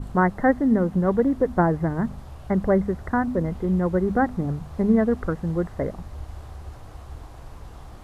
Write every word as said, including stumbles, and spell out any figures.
My cousin knows nobody but Bazin, and places confidence in nobody but him. Any other person would fail.